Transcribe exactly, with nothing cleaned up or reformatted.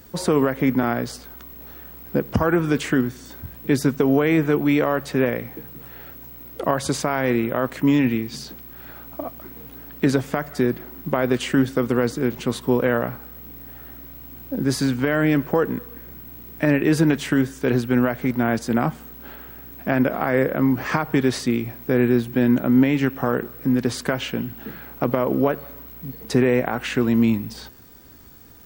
Also recognized that part of the truth is that the way that we are today, our society, our communities, uh, is affected by the truth of the residential school era. This is very important, and it isn't a truth that has been recognized enough. And I am happy to see that it has been a major part in the discussion about what today actually means.